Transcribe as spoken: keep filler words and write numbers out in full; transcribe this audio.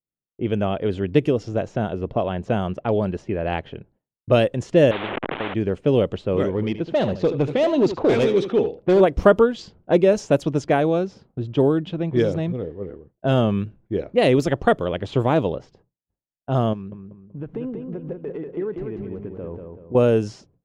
Even though it was ridiculous as that sound, as the plotline sounds, I wanted to see that action. But instead, they do their filler episode right, where we meet this family. So the family was cool. Family was cool. They were like preppers, I guess. That's what this guy was. It was George, I think was yeah, his name. whatever, whatever. Um, yeah. Yeah, he was like a prepper, like a survivalist. Um, the thing that, that, that irritated me with it, though, was